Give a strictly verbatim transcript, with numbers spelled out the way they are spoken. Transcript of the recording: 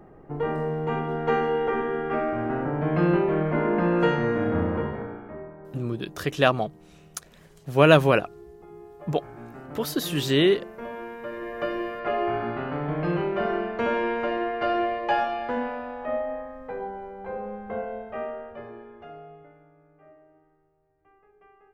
Mood, très clairement. Voilà, voilà. Bon, pour ce sujet...